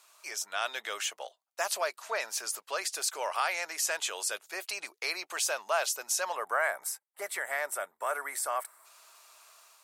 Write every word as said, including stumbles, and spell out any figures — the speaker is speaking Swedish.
is non-negotiable. That's why Quince is the place to score high-end essentials at fifty to eighty percent less than similar brands. Get your hands on buttery soft